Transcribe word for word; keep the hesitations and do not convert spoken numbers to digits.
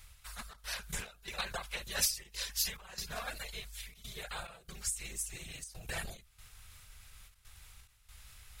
The Grand d'Arcadia chez, chez Brajlon. Et puis, euh, donc, c'est, c'est son dernier